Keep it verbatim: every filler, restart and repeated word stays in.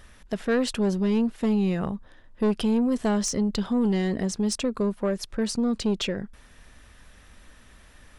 The first was Wang Fengyu, who came with us into Honan as Mister Goforth's personal teacher.